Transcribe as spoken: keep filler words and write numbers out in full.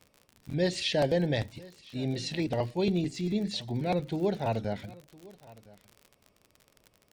Mass Caɛban Mahdi yemmeslay-d ɣef wayen yettilin seg umnar n tewwurt ɣer daxel.